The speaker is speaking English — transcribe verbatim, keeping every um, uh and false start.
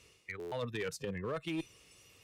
Waller, the outstanding rookie.